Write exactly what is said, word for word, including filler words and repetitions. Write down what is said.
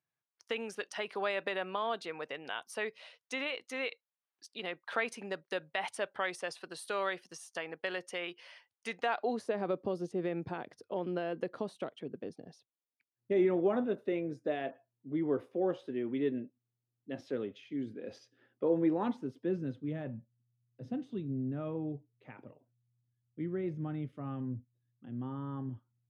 things that take away a bit of margin within that. So did it, did it, you know, creating the, the better process for the story, for the sustainability, did that also have a positive impact on the, the cost structure of the business? Yeah, you know, one of the things that we were forced to do, we didn't necessarily choose this, but when we launched this business, we had essentially no capital. We raised money from my mom,